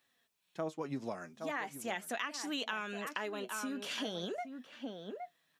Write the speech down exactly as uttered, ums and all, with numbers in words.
Tell us what you've learned. Tell yes, yes. Learned. So actually, yes, um, so actually, I went to um, Kane. I went to Kane.